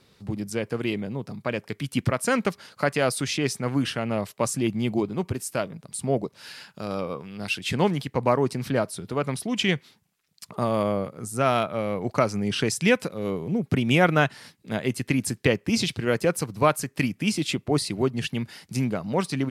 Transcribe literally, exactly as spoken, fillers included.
будет за это время, ну, там, порядка пяти процентов, хотя существенно выше она в последние годы. Ну, представим, там, смогут э, наши чиновники побороть инфляцию, то в этом случае э, за э, указанные шесть лет, э, ну, примерно э, эти тридцать пять тысяч превратятся в двадцать три тысячи по сегодняшним деньгам. Можете ли вы